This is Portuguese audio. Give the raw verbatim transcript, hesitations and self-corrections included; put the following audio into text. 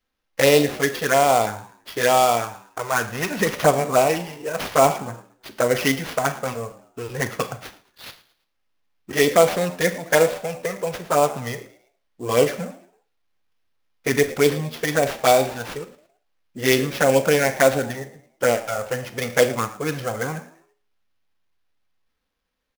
É, ele foi tirar, tirar a madeira, né, que tava lá e a sarna, que tava cheio de sarna no, no negócio. E aí passou um tempo, o cara ficou um tempão sem falar comigo, lógico, né? E depois a gente fez as pazes assim, e aí ele me chamou pra ir na casa dele, pra, pra gente brincar de alguma coisa, jogar, né?